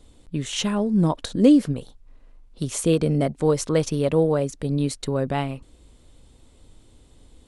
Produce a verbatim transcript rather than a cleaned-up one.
"You shall not leave me," he said in that voice Letty had always been used to obey.